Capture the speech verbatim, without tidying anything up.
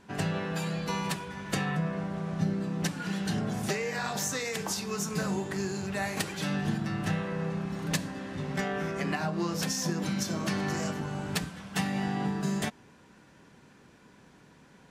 They all said she was a no good angel, and I was a silver-tongued devil.